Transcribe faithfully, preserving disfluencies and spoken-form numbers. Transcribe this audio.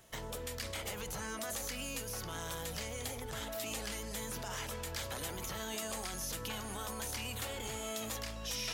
Every time I see you smiling, feeling inspired. Now let me tell you once again what my secret is. Shh,